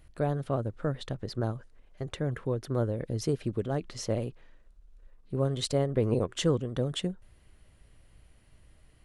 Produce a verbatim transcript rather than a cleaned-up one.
Grandfather pursed up his mouth and turned towards Mother as if he would like to say, "You understand bringing up children, don't you?"